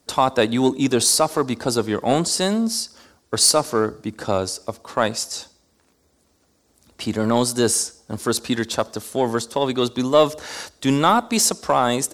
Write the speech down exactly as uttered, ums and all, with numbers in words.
taught that you will either suffer because of your own sins or suffer because of Christ. Peter knows this. In First Peter chapter four, verse twelve, he goes, "Beloved, do not be surprised